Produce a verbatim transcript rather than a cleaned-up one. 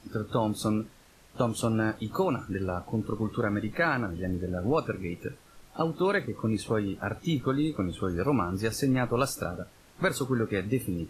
Hunter Thompson, Thompson icona della controcultura americana negli anni della Watergate, autore che con i suoi articoli, con i suoi romanzi ha segnato la strada verso quello che è definito